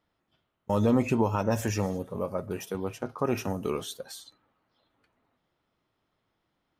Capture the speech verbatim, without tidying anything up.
مادامی که با هدف شما مطابقت داشته باشد کار شما درست است.